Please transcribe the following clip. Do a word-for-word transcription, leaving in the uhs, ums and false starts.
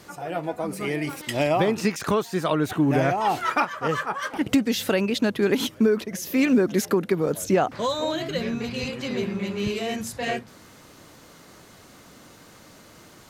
Sei doch mal ganz ehrlich. Naja. Wenn es nichts kostet, ist alles gut. Naja. Typisch fränkisch natürlich. Möglichst viel, möglichst gut gewürzt, ja. Ohne Grimme geht die Mimi nie ins Bett.